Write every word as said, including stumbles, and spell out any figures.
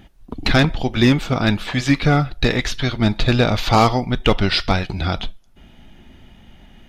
Kein Problem für einen Physiker, der experimentelle Erfahrung mit Doppelspalten hat.